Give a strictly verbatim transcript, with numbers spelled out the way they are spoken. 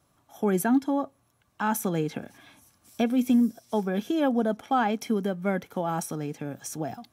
horizontal oscillator. Everything over here would apply to the vertical oscillator as well.